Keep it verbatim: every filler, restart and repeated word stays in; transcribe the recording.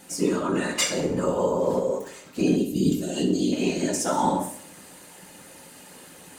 sur le créneau qui vit venir son